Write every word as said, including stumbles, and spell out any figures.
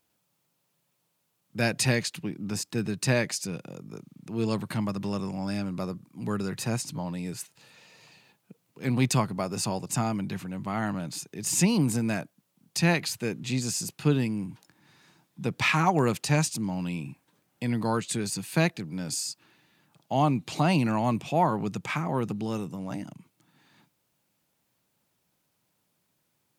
that text, we, the, the text, uh, the, we'll overcome by the blood of the Lamb and by the word of their testimony is, and we talk about this all the time in different environments. It seems in that text that Jesus is putting the power of testimony in regards to its effectiveness on plane or on par with the power of the blood of the Lamb.